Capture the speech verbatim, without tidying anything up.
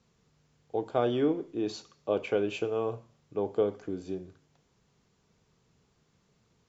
Okayu is a Traditional Local Cuisine